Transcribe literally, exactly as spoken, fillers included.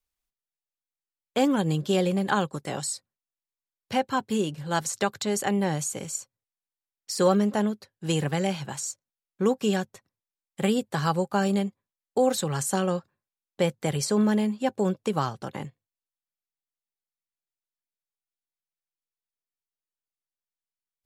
Englanninkielinen alkuteos. Peppa Pig loves doctors and nurses. Suomentanut Virve Lehväs. Lukijat Riitta Havukainen, Ursula Salo, Petteri Summanen ja Puntti Valtonen.